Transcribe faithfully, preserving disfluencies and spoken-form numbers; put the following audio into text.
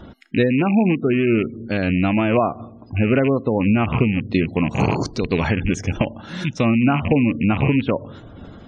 で、ナホムという、えー、名前は、ヘブライ語だとナフムっていうこのフーって音が入るんですけど、そのナホム、ナフム書。